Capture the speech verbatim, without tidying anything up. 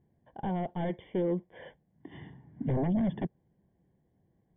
uh, art fields. Je možné ještě